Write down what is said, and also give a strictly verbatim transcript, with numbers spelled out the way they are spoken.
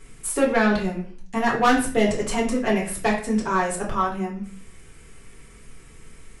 stood round him, and at once bent attentive and expectant eyes upon him.